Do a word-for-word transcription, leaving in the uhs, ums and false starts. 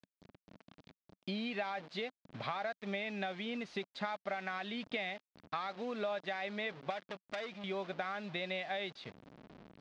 ई राज्य भारत में नवीन शिक्षा प्रणाली केँ आगू लऽ जाय में बड़ पैघ योगदान देने अछि।